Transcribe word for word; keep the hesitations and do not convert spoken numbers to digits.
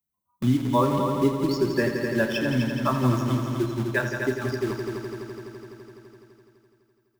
L'ivrogne époussetait la chair cramoisie de son casque étincelant.